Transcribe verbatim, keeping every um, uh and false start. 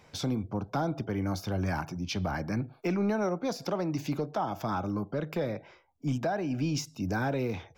sono importanti per i nostri alleati, dice Biden, e l'Unione Europea si trova in difficoltà a farlo perché il dare i visti, dare